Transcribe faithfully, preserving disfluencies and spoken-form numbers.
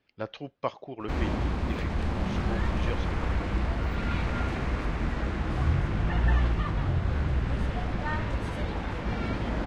La troupe parcourt le pays, effectuant souvent plusieurs spectacles.